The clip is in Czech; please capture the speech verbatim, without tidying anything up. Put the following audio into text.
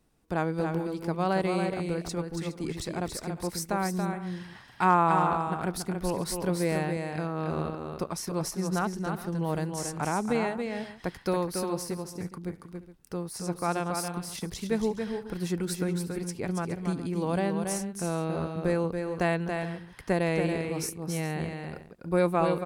právě velbloudí kavalerii a byly třeba použitý i při arabském povstání. A na arabském poloostrově, uh, to asi vlastně znáte, ten film Lawrence z Arábie, tak to se vlastně, vlastně jakoby, to se zakládá na skutečném příběhu, protože důstojník britské armády T E Lawrence uh, byl ten, který vlastně bojoval